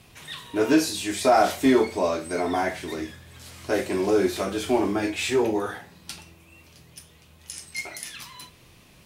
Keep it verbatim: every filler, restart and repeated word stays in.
Now this is your side field plug that I'm actually taking loose. I just want to make sure